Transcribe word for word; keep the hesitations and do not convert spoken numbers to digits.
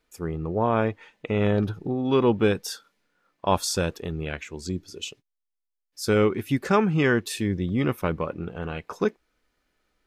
three in the Y, and a little bit offset in the actual Z position. So if you come here to the Unify button and I click,